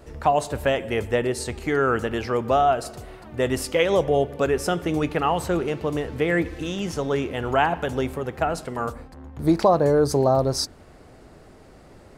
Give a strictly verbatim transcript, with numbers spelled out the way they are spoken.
cost-effective, that is secure, that is robust, that is scalable, but it's something we can also implement very easily and rapidly for the customer. vCloud Air has allowed us